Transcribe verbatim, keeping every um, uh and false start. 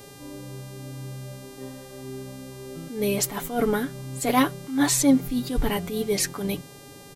De esta forma, será más sencillo para ti desconectar